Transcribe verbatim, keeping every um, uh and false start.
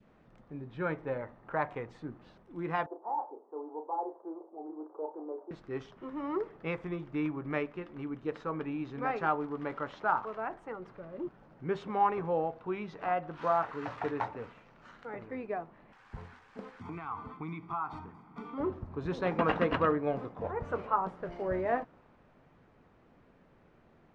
in the joint there, crackhead soups. We'd have the packet, so we would buy the soup when we would cook and make this dish. Mm-hmm. Anthony D would make it, and he would get some of these, and right. that's how we would make our stock. Well, that sounds good. Miss Marnie Hall, please add the broccoli to this dish. All right, here you go. Now, we need pasta. Mm-hmm. Because this ain't going to take very long to cook. I have some pasta for you.